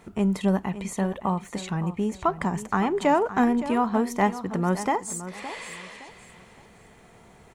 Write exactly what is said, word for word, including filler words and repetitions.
into another episode of the Shiny Bees podcast. I am Jo, and your hostess with the mostess.